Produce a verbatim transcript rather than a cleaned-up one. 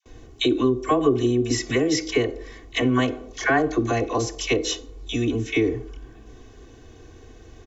It will probably be very scared and might try to bite or scratch you in fear.